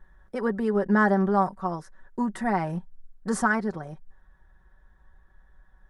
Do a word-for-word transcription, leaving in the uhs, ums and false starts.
It would be what Madame Blanc calls outré, decidedly.